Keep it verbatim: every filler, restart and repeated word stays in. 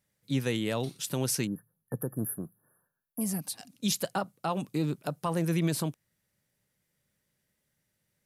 e da I E L estão a sair, até que enfim. Exato. Isto, há, há, há, para além da dimensão